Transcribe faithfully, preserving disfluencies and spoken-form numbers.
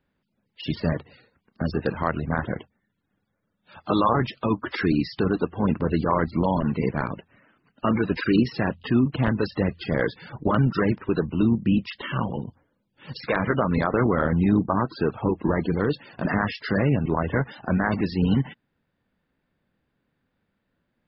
she said, as if it hardly mattered. A large oak tree stood at the point where the yard's lawn gave out. Under the tree sat two canvas deck chairs, one draped with a blue beach towel. Scattered on the other were a new box of Hope regulars, an ashtray and lighter, a magazine,